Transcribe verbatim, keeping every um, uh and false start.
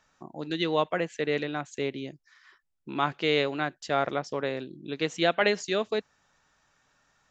¿no? O no llegó a aparecer él en la serie, más que una charla sobre él. Lo que sí apareció fue